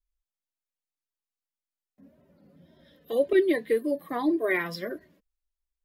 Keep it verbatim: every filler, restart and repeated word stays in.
Open your Google Chrome browser